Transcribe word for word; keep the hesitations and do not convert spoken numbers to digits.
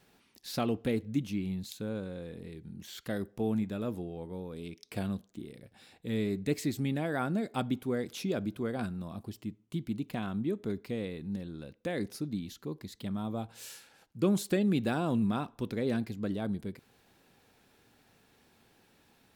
salopette di jeans, eh, scarponi da lavoro e canottiere. Eh, Dexys Midnight Runner abituer- ci abitueranno a questi tipi di cambio, perché nel terzo disco, che si chiamava Don't Stand Me Down, ma potrei anche sbagliarmi perché